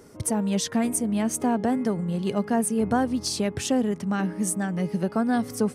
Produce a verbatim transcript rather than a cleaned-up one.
Mieszkańcy miasta będą mieli okazję bawić się przy rytmach znanych wykonawców